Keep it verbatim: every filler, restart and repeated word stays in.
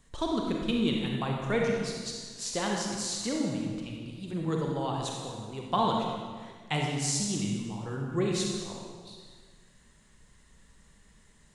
Public opinion and by prejudices, status is still maintained even where the law has formally abolished it, as is seen in modern race problems.